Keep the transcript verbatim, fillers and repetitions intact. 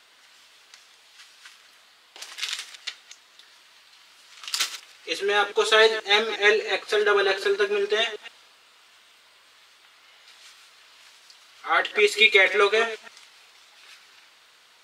इसमें आपको size M L XL double XL तक मिलते हैं। आठ पीस की कैटलॉग है।